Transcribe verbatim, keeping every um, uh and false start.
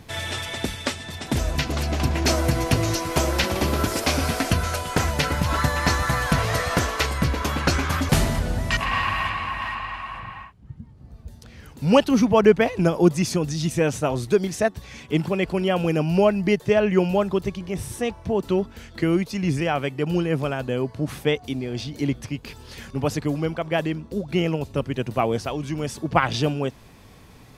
Moi toujours pas de paix dans audition Digicel Stars deux mille sept et nous connaissons qu'on y a moins dans monde Betel, un monde côté qui a cinq poteaux que utilisés avec des moulins vent pour faire énergie électrique. Nous pensons que vous même cap regarder ou gain longtemps peut-être ou pas ouais ça ou du moins ou pas jamais